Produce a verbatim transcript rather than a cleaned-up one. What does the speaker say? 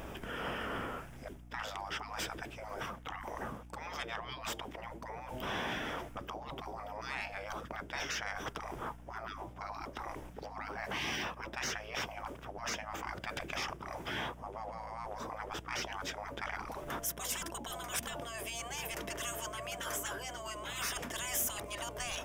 Тож залишилося такими факторами. Кому відірвало ступню, кому того, того немає, як не те, що їх там мене вбила там вороги, а те, що їхні от побочні ефекти такі, що там вибухонебезпечні оці матеріали. З початку повномасштабної війни від підриву на мінах загинули майже три сотні людей.